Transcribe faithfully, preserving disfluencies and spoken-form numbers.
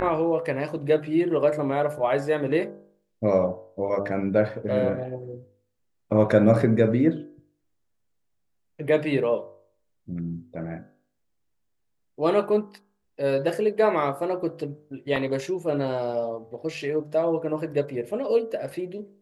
هو كان هياخد جاب يير لغايه لما يعرف هو عايز يعمل ايه. اه هو كان داخل، آه هو كان واخد جبير. جاب يير اه. مم. تمام. وانا كنت آه، داخل الجامعه، فانا كنت يعني بشوف انا بخش ايه وبتاع، وهو كان واخد جاب يير، فانا قلت افيده